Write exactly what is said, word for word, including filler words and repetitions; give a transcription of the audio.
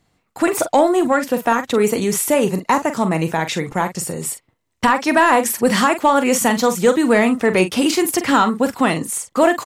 Quince only works with factories that use safe and ethical manufacturing practices. Pack your bags with high-quality essentials you'll be wearing for vacations to come with Quince. Go to